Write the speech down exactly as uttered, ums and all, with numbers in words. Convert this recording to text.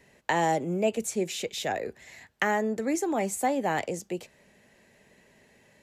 a negative shit show. And the reason why I say that is because